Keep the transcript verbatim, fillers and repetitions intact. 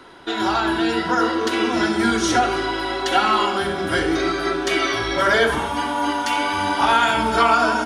Thy neighbor when you shut down in pain. But if I'm gonna